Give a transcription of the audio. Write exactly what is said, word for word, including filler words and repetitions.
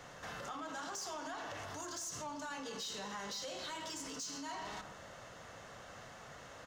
Ama daha sonra burada spontan gelişiyor her şey. Herkesin içinden